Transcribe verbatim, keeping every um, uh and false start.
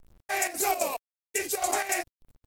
Hands up! Get your hands!